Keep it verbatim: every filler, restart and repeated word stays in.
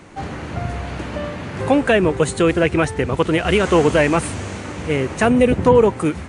今回もご視聴いただきまして誠にありがとうございます。えー、チャンネル登録